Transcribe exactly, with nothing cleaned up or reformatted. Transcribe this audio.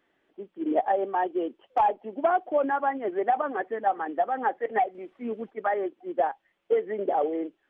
sigcine emakethe but kuba khona abanye vele abangasela mandla abangasenalisi ukuthi bayefika ezindaweni